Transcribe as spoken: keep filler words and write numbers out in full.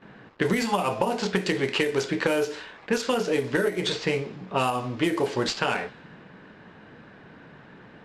The reason why I bought this particular kit was because this was a very interesting um, vehicle for its time.